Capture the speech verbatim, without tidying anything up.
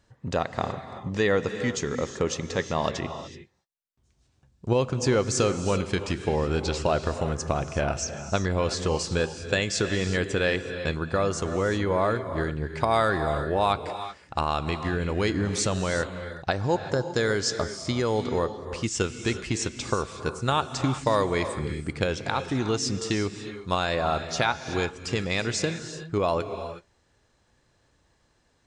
dot com. They are the future of coaching technology. Welcome to episode one fifty-four of the Just Fly Performance Podcast. I'm your host, Joel Smith. Thanks for being here today. And regardless of where you are, you're in your car, you're on a walk, uh, maybe you're in a weight room somewhere, I hope that there's a field or a piece of big piece of turf that's not too far away from you, because after you listen to my uh, chat with Tim Anderson, who I'll